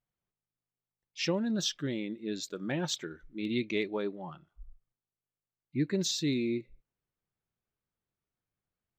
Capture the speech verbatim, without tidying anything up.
Shown in the screen is the master Media Gateway one. You can see